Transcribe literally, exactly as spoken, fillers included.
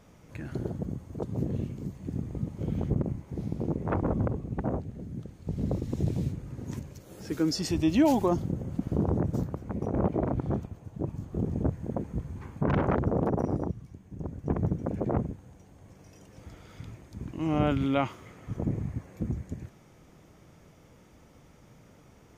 क्या c'est comme si c'était dur ou quoi? Voilà.